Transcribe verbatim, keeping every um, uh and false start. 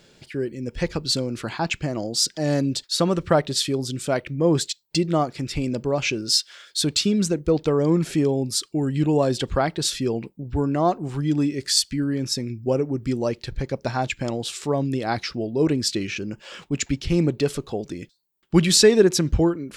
accurate in the pickup zone for hatch panels, and some of the practice fields, in fact most, did not contain the brushes. So teams that built their own fields or utilized a practice field were not really experiencing what it would be like to pick up the hatch panels from the actual loading station, which became a difficulty. Would you say that it's important